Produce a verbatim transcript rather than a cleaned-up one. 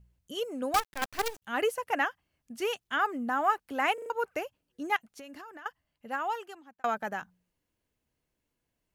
ᱤᱧ ᱱᱚᱶᱟ ᱠᱟᱛᱷᱟ ᱨᱮᱧ ᱟᱹᱲᱤᱥ ᱟᱠᱟᱱᱟ ᱡᱮ ᱟᱢ ᱱᱟᱶᱟ ᱠᱞᱟᱭᱮᱱᱴ ᱵᱟᱵᱚᱫᱛᱮ ᱤᱧᱟᱹᱜ ᱪᱮᱸᱜᱷᱟᱣᱱᱟ ᱨᱟᱣᱟᱞ ᱜᱮᱢ ᱦᱟᱛᱟᱣ ᱟᱠᱟᱫᱟ ᱾